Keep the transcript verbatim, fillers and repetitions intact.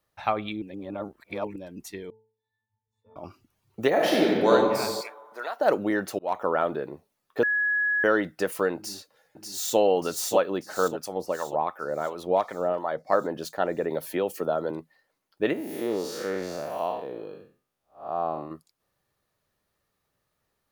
how you and are scaling them too. So, they actually weren't. Yeah. They're not that weird to walk around in because very different sole that's slightly curved. It's almost like a rocker. And I was walking around my apartment just kind of getting a feel for them, and they didn't. Um,